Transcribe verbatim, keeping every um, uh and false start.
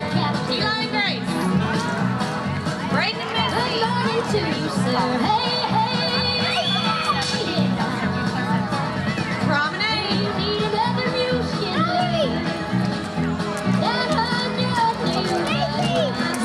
Eli and Grace. Braden and Betsy. Good morning to you, sir. Hey, hey. Promenade. You need another music. That hung your